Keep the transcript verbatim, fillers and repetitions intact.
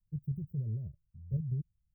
చికిత్స వల్ల డబ్బు